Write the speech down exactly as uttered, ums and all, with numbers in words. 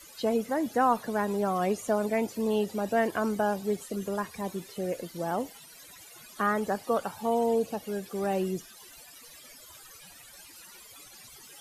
Jade's very dark around the eyes, so I'm going to need my burnt umber with some black added to it as well. And I've got a whole pepper of greys.